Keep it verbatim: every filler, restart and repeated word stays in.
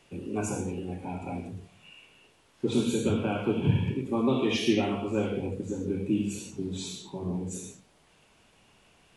ne szenvedjenek hátrányt. Köszönöm szépen, tehát, hogy itt vannak, és kívánok az elkövetkezendő tíz, húsz, harminc